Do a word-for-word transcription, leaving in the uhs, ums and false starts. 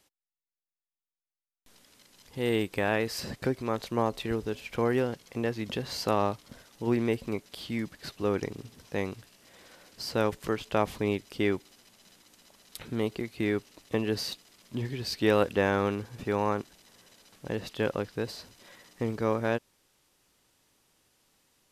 Hey guys, Cookie Monster Mods here with a tutorial, and as you just saw, we'll be making a cube exploding thing. So first off we need cube. Make your cube, and just, you can just scale it down if you want. I just did it like this, and go ahead